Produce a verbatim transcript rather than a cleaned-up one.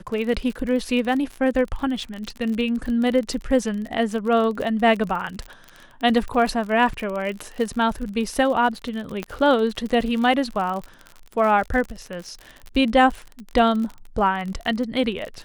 likely that he could receive any further punishment than being committed to prison as a rogue and vagabond, and of course ever afterwards his mouth would be so obstinately closed that he might as well, for our purposes, be deaf, dumb, blind, and an idiot.